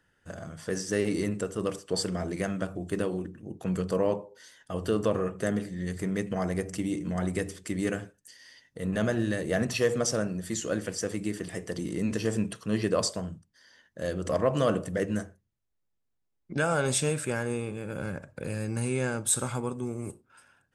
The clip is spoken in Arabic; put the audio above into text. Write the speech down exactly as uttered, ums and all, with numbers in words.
فازاي انت تقدر تتواصل مع اللي جنبك وكده، وال- والكمبيوترات، او تقدر تعمل كمية معالجات كبيرة معالجات كبيرة. انما ال... يعني انت شايف مثلا في سؤال فلسفي جه في الحتة دي، انت شايف ان التكنولوجيا دي اصلا آه، بتقربنا ولا بتبعدنا؟ لا انا شايف يعني آه، آه، ان هي بصراحة برضو